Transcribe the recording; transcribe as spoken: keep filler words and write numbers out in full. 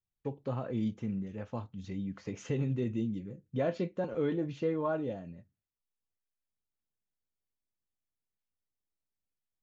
Çok daha eğitimli, refah düzeyi yüksek senin dediğin gibi. Gerçekten öyle bir şey var yani.